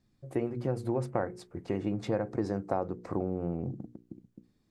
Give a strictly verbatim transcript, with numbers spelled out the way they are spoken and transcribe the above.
Tendo que as duas partes, porque a gente era apresentado para um,